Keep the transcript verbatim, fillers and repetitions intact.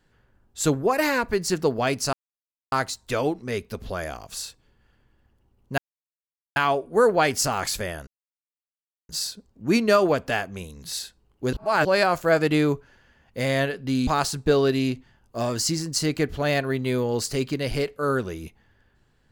So what happens if the White Sox don't make the playoffs? Now, now we're White Sox fans. We know what that means. With playoff revenue and the possibility of season ticket plan renewals taking a hit early,